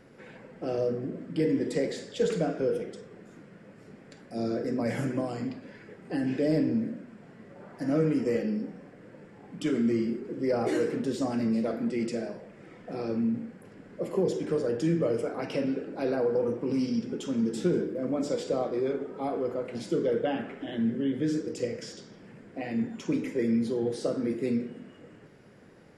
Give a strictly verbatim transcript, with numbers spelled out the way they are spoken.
um, getting the text just about perfect uh, in my own mind, and then, and only then, doing the, the artwork and designing it up in detail. Um, of course, because I do both, I can allow a lot of bleed between the two. And once I start the artwork, I can still go back and revisit the text and tweak things, or suddenly think,